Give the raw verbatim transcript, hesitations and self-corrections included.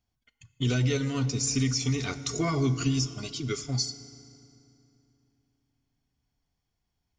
Il a également été sélectionné à trois reprises en équipe de France.